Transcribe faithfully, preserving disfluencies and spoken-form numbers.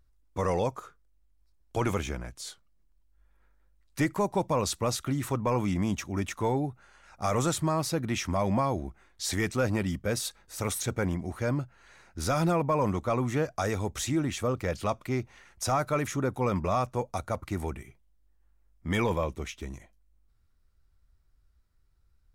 Prolog. Podvrženec. Tyko kopal splasklý fotbalový míč uličkou a rozesmál se, když Mau Mau, světle hnědý pes s roztřepeným uchem, zahnal balon do kaluže a jeho příliš velké tlapky cákaly všude kolem bláto a kapky vody. Miloval to štěně.